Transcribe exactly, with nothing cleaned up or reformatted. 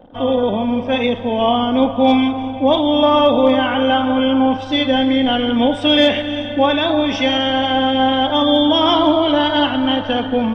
فإخوانكم والله يعلم المفسد من المصلح ولو شاء الله لأعنتكم